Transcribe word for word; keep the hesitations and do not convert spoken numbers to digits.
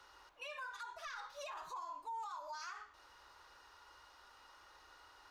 นี่มึงเอาเท้าเขี่ยของกูเหรอวะ